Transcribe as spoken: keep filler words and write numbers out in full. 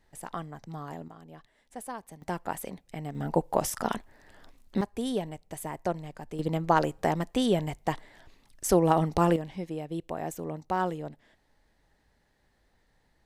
sä annat maailmaan ja sä saat sen takaisin enemmän kuin koskaan. Mä tiedän, että sä et ole negatiivinen valittaja. Mä tiedän, että sulla on paljon hyviä vipoja, sulla on paljon